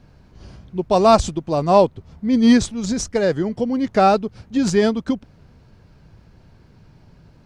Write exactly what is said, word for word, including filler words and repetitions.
No Palácio do Planalto, ministros escrevem um comunicado dizendo que o